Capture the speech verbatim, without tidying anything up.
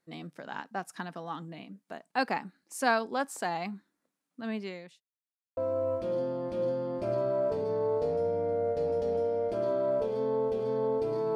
name for that. That's kind of a long name, but okay. So let's say, let me do.